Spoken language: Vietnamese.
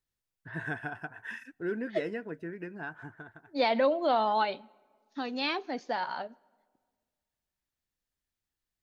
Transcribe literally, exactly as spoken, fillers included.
Đuối nước dễ nhất mà chưa biết đứng hả? Dạ đúng rồi. Hơi nhát, hơi sợ.